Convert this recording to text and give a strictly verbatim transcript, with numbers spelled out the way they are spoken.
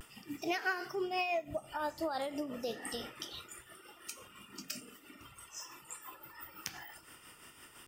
इतना आँखों में हाथ आ रहा है धूप देख देख के।